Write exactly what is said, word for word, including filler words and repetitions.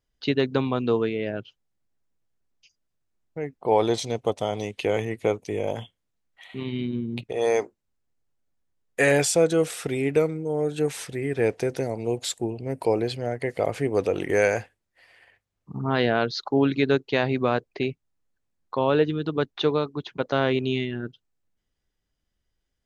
चीज एकदम बंद हो गई है यार। भाई कॉलेज ने पता नहीं क्या ही कर दिया है हम्म। कि ऐसा जो फ्रीडम और जो फ्री रहते थे हम लोग स्कूल में, कॉलेज में आके काफी बदल गया है। हाँ यार, स्कूल की तो क्या ही बात थी। कॉलेज में तो बच्चों का कुछ पता ही नहीं है यार।